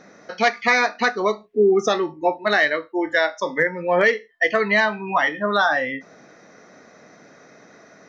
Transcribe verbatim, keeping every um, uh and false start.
ถ้าถ้าถ้าเกิดว่ากูสรุปงบเมื่อไหร่แล้วกูจะส่งไปให้มึงว่าเฮ้ยไอ้เท่านี้มึงไหวได้เท่าไหร่